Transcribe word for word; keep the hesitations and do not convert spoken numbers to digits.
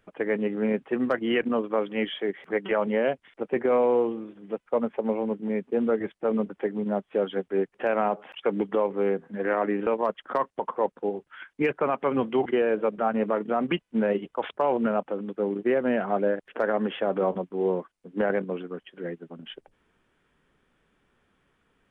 Dlatego nie gminy Tymbak i jedno z ważniejszych w regionie. Dlatego ze strony samorządu gminy Tymbak jest pełna determinacja, żeby temat przebudowy realizować krok po kroku. Jest to na pewno długie zadanie, bardzo ambitne i kosztowne, na pewno to już wiemy, ale staramy się, aby ono było w miarę możliwości zrealizowane szybko.